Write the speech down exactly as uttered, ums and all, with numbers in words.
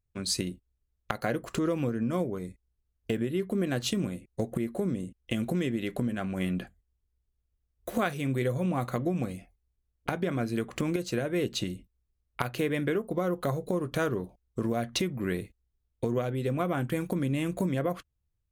nsi akarikutuura omuri Nowe ebiri ikumi na kimwe okwikumi enkumi ibiri ikumi na mwenda. Kuhahingwireho mwaka gumwe Abi amazire kutunga ekirabo eki akebembera okubarukaho kw'orutaro rwa Tigre orwabiiremu abantu enkumi n'enkumi